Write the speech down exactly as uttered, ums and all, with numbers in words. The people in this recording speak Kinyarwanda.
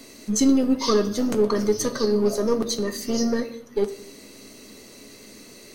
Umubyinnyi ubikora by'umwuga ndetse akabihuza no gukina filime